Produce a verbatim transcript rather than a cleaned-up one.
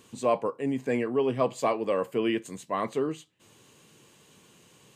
up or anything, it really helps out with our affiliates and sponsors.